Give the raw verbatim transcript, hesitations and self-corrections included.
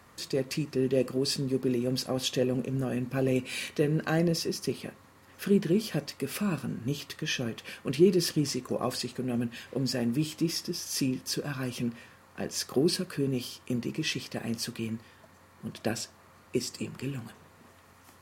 der Titel der großen Jubiläumsausstellung im Neuen Palais, denn eines ist sicher: Friedrich hat Gefahren nicht gescheut und jedes Risiko auf sich genommen, um sein wichtigstes Ziel zu erreichen, als großer König in die Geschichte einzugehen. Und das ist ihm gelungen.